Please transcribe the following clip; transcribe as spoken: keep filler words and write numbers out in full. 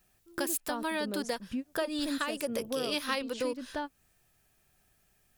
ꯀꯁꯇꯃꯔ ꯑꯗꯨꯗ ꯀꯔꯤ ꯍꯥꯏꯒꯗꯒꯦ ꯍꯥꯏꯕꯗꯨ